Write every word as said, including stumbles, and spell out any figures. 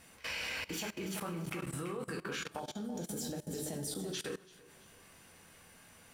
Ich habe nicht von Gewürge gesprochen, das ist vielleicht ein bisschen zugespitzt.